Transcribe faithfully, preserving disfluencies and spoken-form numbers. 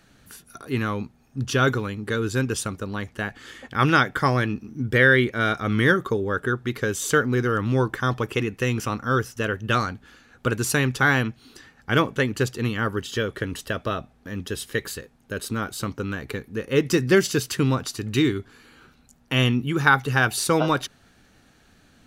you know, juggling goes into something like that. I'm not calling Barry uh, a miracle worker, because certainly there are more complicated things on earth that are done. But at the same time, I don't think just any average Joe can step up and just fix it. That's not something that can... It, it, there's just too much to do. And you have to have so much...